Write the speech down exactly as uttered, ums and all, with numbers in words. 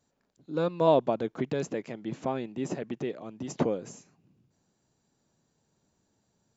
Learn more about the critters that can be found in this habitat on these tours.